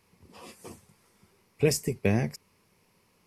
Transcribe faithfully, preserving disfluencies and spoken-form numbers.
Plastic bags